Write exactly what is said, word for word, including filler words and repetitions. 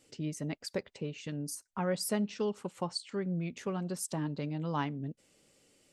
and expectations are essential for fostering mutual understanding and alignment.